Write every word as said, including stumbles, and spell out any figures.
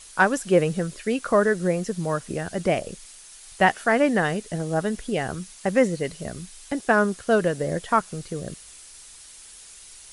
I was giving him three-quarter grains of morphia a day. That Friday night at eleven p m, I visited him and found Clodagh there talking to him.